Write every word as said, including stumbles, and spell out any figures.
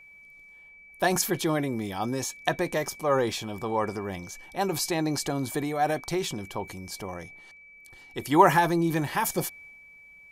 Thanks for joining me on this epic exploration of The Lord of the Rings, and of Standing Stone's video adaptation of Tolkien's story. If you are having even half the